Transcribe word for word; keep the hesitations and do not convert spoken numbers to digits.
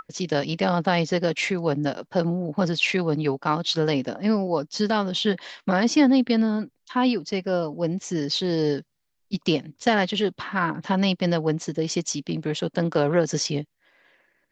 记得一定要带这个驱蚊的喷雾或者驱蚊油膏之类的，因为我知道的是马来西亚那边呢，它有这个蚊子是一点，再来就是怕它那边的蚊子的一些疾病，比如说登革热这些。